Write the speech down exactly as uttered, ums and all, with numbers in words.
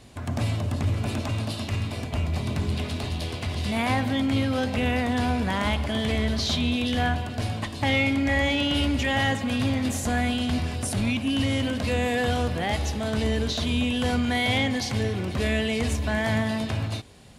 Never knew a girl like a little Sheila. Her name drives me insane. Sweet little girl, that's my little Sheila. Man, this little girl is fine.